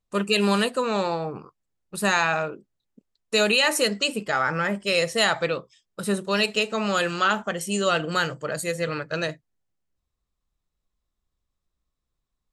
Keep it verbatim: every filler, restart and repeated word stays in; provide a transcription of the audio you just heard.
porque el mono es como, o sea, teoría científica, va, no es que sea, pero o se supone que es como el más parecido al humano, por así decirlo, ¿me entendés?